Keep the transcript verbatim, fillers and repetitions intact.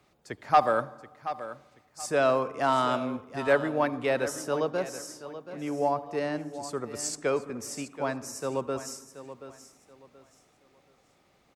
to cover. To cover. So, um, did everyone get a syllabus when you walked in? Just sort of a scope and sequence syllabus?